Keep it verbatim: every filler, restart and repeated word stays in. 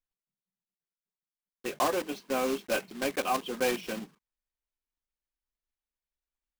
The artivist knows that to make an observation